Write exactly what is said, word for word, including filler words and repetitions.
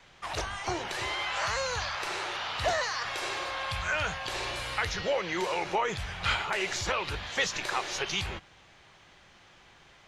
I should warn you, old boy, I excelled at fisticuffs at Eton.